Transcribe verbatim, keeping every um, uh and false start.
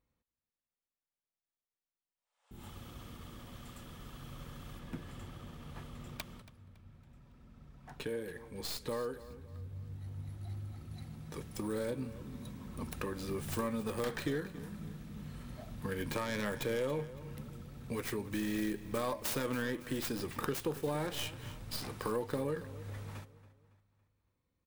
Okay, we'll start the thread up towards the front of the hook here. We're going to tie in our tail, which will be about seven or eight pieces of crystal flash. This is a pearl color.